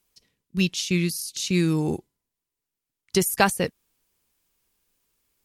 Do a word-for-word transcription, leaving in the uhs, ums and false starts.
we choose to discuss it